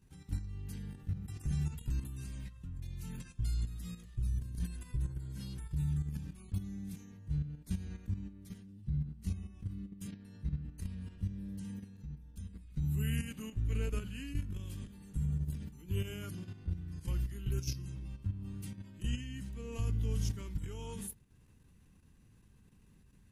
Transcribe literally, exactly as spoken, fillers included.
Выйду про долину, в небо погляжу и платочком вёз